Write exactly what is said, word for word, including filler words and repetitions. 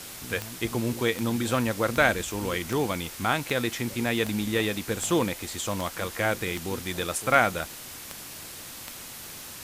E comunque non bisogna guardare solo ai giovani, ma anche alle centinaia di migliaia di persone che si sono accalcate ai bordi della strada,